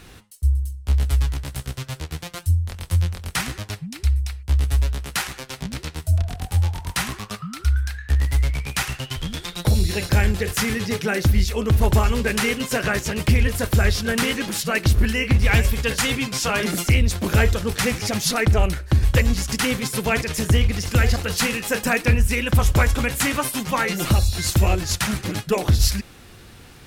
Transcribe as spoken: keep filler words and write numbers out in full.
Direkt rein und erzähle dir gleich, wie ich ohne Vorwarnung dein Leben zerreiß, deine Kehle zerfleisch und dein Nägel besteig. Ich belege die Eins mit der schäbigen Schein. Du bist eh nicht bereit, doch nur kläglich am Scheitern. Denn nicht, es geht ewig so weit, er zersäge dich gleich, hab dein Schädel zerteilt, deine Seele verspeist. Komm, erzähl, was du weißt. Du hast mich wahrlich gut und doch ich